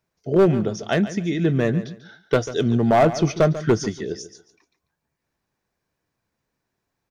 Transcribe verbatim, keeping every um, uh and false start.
Brom das einzige Element, das im Normalzustand flüssig ist.